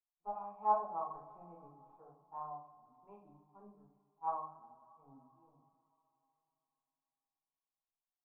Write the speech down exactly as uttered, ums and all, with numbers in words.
But I have an opportunity to serve thousands, maybe hundreds of thousands of human beings.